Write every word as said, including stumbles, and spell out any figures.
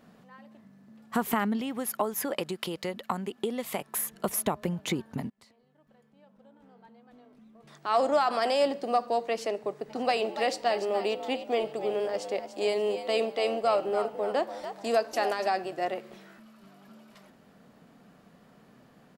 Her family was also educated on the ill effects of stopping treatment. ಅವರು ಆ ಮನೆಯಲ್ಲಿ ತುಂಬಾ ಕೋಆಪರೇಷನ್ ಕೊಟ್ಟು ತುಂಬಾ ಇಂಟ್ರೆಸ್ಟ್ ಆಗಿ ನೋಡಿ ಟ್ರೀಟ್ಮೆಂಟ್ ಗೂ ಅಷ್ಟೇ ಏನ್ ಟೈಮ್ ಟೈಮ್ ಗೂ ಅವರು ನೋಡಿಕೊಂಡು ಇವಾಗ ಚೆನ್ನಾಗಿ ಆಗಿದ್ದಾರೆ.